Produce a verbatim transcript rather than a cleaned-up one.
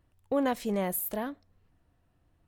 una finestra,